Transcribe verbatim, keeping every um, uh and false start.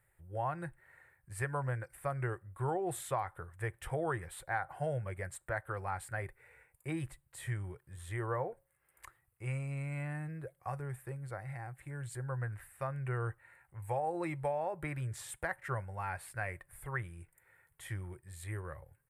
one. Zimmerman Thunder girls soccer victorious at home against Becker last night, eight to zero. And other things I have here, Zimmerman Thunder volleyball beating Spectrum last night, three to zero.